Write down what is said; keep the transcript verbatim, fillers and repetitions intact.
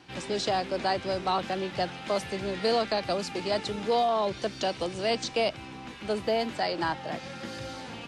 Slušaj, ako taj tvoj Balkan ikad postigne bilo kakav uspjeh, ja ću gol trčat od Zvečke do Zdenca i natrag.